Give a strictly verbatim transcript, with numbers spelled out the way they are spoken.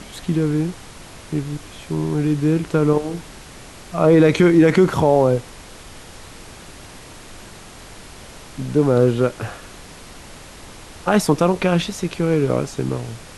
Tout ce qu'il avait. Évolution, L D L, talent. Ah, il a que, il a que cran, ouais. Dommage. Ah, ils sont talent caché sécuré, là, c'est marrant.